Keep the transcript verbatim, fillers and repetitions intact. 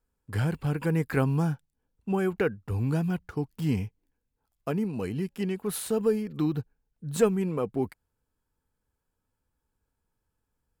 घर फर्कने क्रममा म एउटा ढुङ्गामा ठोक्किएँ अनि मैले किनेको सबै दुध जमिनमा पुग्यो।